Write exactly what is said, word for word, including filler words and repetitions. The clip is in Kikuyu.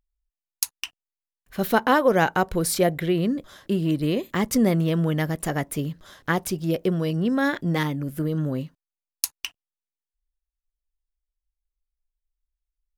Baba agũra apple cia green igĩrĩ, atinania ĩmwe na gatagatĩ, atigia ĩmwe ng'ima na nuthu ĩmwe.